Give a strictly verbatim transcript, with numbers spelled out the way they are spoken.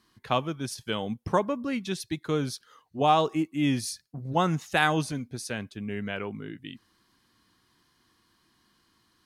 cover this film, probably just because while it is one thousand percent a nu metal movie,